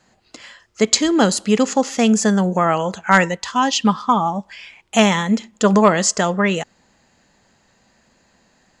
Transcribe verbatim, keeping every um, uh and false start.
The two most beautiful things in the world are the Taj Mahal and Dolores del Rio.